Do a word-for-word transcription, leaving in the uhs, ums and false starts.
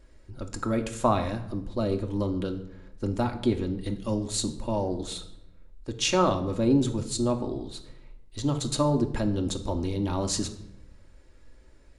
of the great fire and plague of London than that given in Old Saint Paul's. The charm of Ainsworth's novels is not at all dependent upon the analysis